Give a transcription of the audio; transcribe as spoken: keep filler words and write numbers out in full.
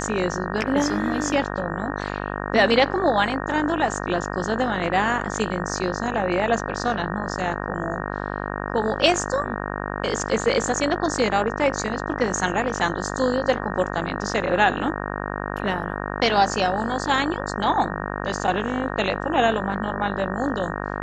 Sí, eso es verdad, eso es muy cierto, ¿no? Pero mira cómo van entrando las, las cosas de manera silenciosa a la vida de las personas, ¿no? O sea, como, como esto es- es- está siendo considerado ahorita adicciones porque se están realizando estudios del comportamiento cerebral, ¿no? Claro. Pero hacía unos años, no. Estar en el teléfono era lo más normal del mundo.